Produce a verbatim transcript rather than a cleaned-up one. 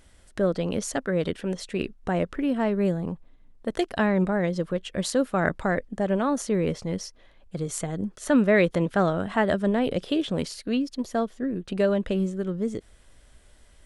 The building is separated from the street by a pretty high railing, the thick iron bars of which are so far apart that in all seriousness, it is said, some very thin fellow had of a night occasionally squeezed himself through to go and pay his little visit.